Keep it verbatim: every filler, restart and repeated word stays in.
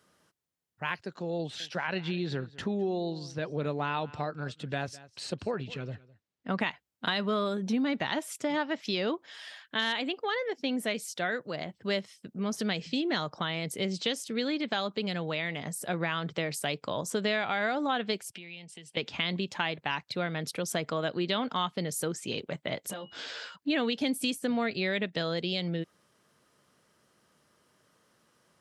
practical strategies or tools that would allow partners to best support each other? Okay. I will do my best to have a few. Uh, I think one of the things I start with, with most of my female clients is just really developing an awareness around their cycle. So there are a lot of experiences that can be tied back to our menstrual cycle that we don't often associate with it. So, you know, we can see some more irritability and mood